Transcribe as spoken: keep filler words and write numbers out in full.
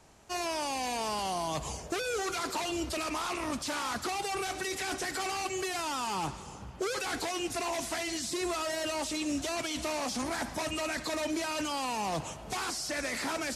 Una contramarcha. ¿Cómo replicaste Colombia? Una contraofensiva de los indómitos. Respondoles colombianos. Pase de James.